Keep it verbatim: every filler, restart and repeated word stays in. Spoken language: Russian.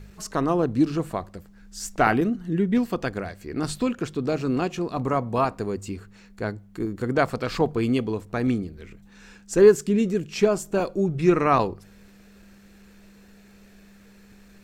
С канала «Биржа фактов». Сталин любил фотографии настолько, что даже начал обрабатывать их, как, когда фотошопа и не было в помине даже. Советский лидер часто убирал